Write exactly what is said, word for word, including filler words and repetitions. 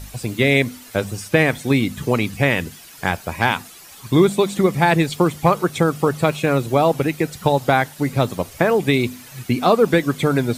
passing game as the Stamps lead twenty ten at the half. Lewis looks to have had his first punt return for a touchdown as well, but it gets called back because of a penalty. The other big return in this